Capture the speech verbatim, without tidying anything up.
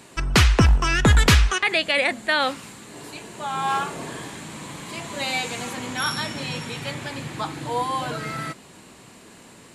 Aday ka dito. Sipa. Siyempre, ganun sa ninaan eh. Gikan pa ni baon.